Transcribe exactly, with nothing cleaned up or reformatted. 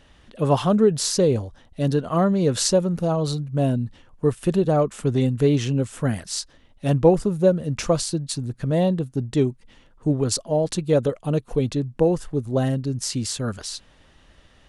of a hundred sail, and an army of seven thousand men were fitted out for the invasion of France, and both of them entrusted to the command of the Duke, who was altogether unacquainted both with land and sea service.